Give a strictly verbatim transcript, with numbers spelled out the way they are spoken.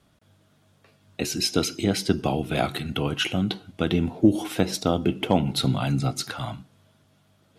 Es ist das erste Bauwerk in Deutschland, bei dem hochfester Beton zum Einsatz kam.